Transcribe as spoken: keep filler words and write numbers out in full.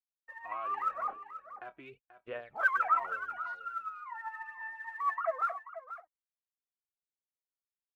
Audio. Happy Jack Jones.